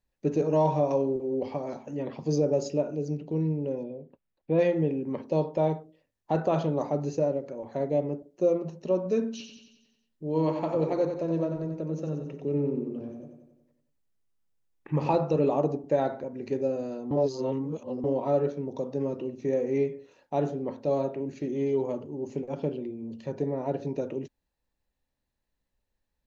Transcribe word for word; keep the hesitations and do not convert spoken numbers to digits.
بتقراها او ح- يعني حافظها، بس لا، لازم تكون آه، فاهم المحتوى بتاعك، حتى عشان لو حد سألك او حاجة ما ت- ما تترددش. وح- والحاجة التانية بقى ان انت مثلا تكون محضر العرض بتاعك قبل كده، منظم وعارف المقدمة هتقول فيها ايه، عارف المحتوى هتقول فيه ايه، وهت- وفي الاخر الخاتمة عارف انت هتقول